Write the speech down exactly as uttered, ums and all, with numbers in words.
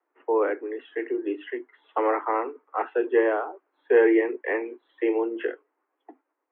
for administrative districts: Samarkand, Asarjaya, Serian, and Simunjan.